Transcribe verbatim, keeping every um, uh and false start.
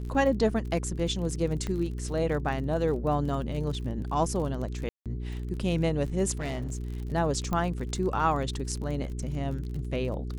Quite a different exhibition was given two weeks later by another well-known Englishman, also an electrician, who came in with his friends, and I was trying for two hours to explain it to him and failed.